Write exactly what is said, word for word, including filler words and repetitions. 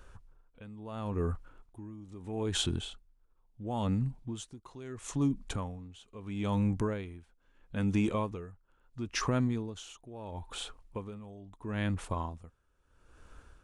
and louder grew the voices. One was the clear flute tones of a young brave, and the other the tremulous squawks of an old grandfather.